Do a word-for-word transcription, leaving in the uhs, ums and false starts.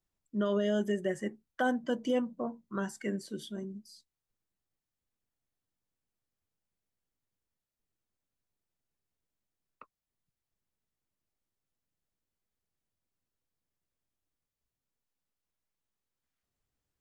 No veo desde hace tanto tiempo más que en sus sueños.